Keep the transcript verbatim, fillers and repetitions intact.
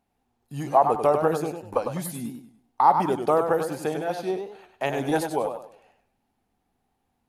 You, I'm a third person, but you see, I'll be the third person saying that shit, and then guess what?